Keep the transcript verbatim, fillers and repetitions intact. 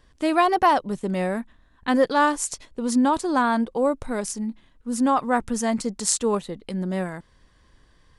They ran about with the mirror, and at last there was not a land or a person who was not represented distorted in the mirror.